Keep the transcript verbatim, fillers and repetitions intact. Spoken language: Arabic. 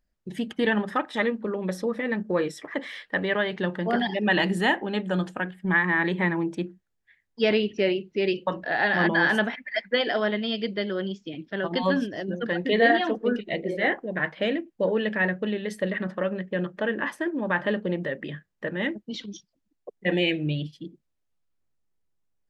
في كتير انا ما اتفرجتش عليهم كلهم، بس هو فعلا كويس. روح. طب ايه رايك لو كان كده وانا نجمع الاجزاء ونبدا نتفرج معاها عليها انا وانتي؟ يا ريت يا ريت يا ريت، طب انا انا انا خلاص. بحب الاجزاء الاولانيه جدا لونيس يعني، فلو كده خلاص ن- لو كان نظبط كده الدنيا اشوف لك ونقول. الاجزاء وابعتها لك واقول لك على كل الليسته اللي احنا اتفرجنا فيها، نختار الاحسن وابعتها لك ونبدا بيها. تمام. مفيش مشكله. تمام ماشي.